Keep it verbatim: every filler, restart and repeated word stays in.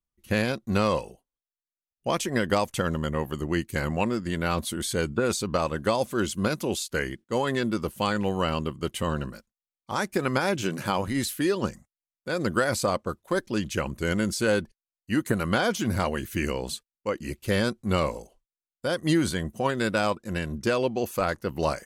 Can't know. Watching a golf tournament over the weekend, one of the announcers said this about a golfer's mental state going into the final round of the tournament. I can imagine how he's feeling. Then the grasshopper quickly jumped in and said, you can imagine how he feels, but you can't know. That musing pointed out an indelible fact of life.